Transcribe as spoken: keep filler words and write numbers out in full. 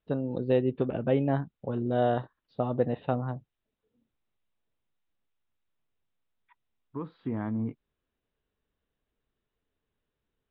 المؤذية دي تبقى باينة ولا صعب نفهمها؟ بص يعني